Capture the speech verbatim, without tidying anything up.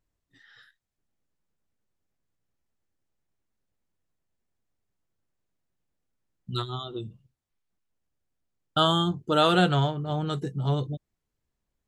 No, de- no, por ahora no, no, aún no, te- no,